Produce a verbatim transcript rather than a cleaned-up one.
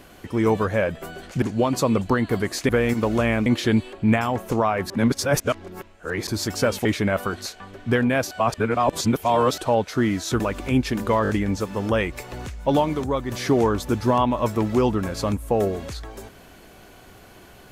overhead. That once on the brink of extinction, the land now thrives. Race's successful efforts. Their nests busted up in the forest, tall trees serve like ancient guardians of the lake. Along the rugged shores, the drama of the wilderness unfolds.